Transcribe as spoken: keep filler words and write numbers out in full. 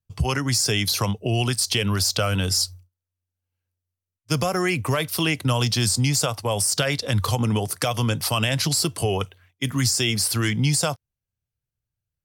support it receives from all its generous donors. The Buttery gratefully acknowledges New South Wales State and Commonwealth Government financial support it receives through New South